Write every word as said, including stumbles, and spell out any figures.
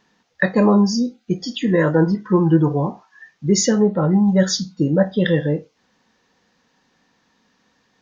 Akamanzi est titulaire d'un diplôme de droit décerné par l'université Makerere.